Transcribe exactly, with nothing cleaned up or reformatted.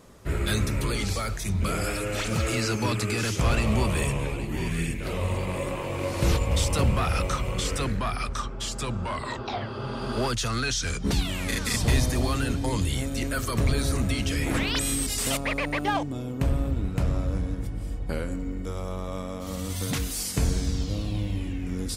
And to play it back to back. He's about to get a party moving. Step back, step back, step back. Watch and listen. It is the one and only, the ever-blazing D J. And others stay on this